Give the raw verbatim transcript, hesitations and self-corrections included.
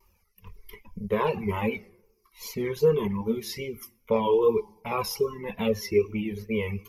That night, Susan and Lucy follow Aslan as he leaves the inn.